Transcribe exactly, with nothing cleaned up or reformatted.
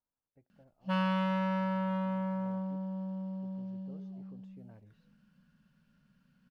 Afecta els compositors i funcionaris.